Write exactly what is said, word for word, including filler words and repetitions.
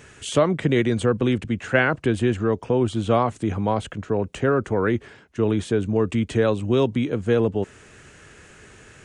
Some Canadians are believed to be trapped as Israel closes off the Hamas-controlled territory. Jolie says more details will be available.